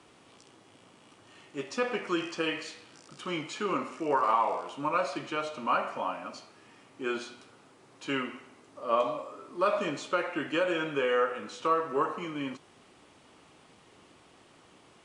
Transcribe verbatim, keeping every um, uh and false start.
It typically takes between two and four hours. And what I suggest to my clients is to um, let the inspector get in there and start working the